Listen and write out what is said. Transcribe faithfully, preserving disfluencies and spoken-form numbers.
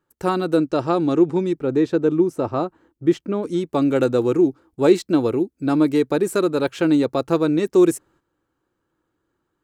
ರಾಜಸ್ಥಾನದಂತಹ ಮರುಭೂಮಿ ಪ್ರದೇಶದಲ್ಲೂ ಸಹ ಬಿಷ್ಣೋಈ ಪಂಗಡದವರು, ವೈಷ್ಣವರು, ನಮಗೆ ಪರಿಸರದ ರಕ್ಷಣೆಯ ಪಥವನ್ನೇ ತೋರಿಸಿಕೊಟ್ಟರು.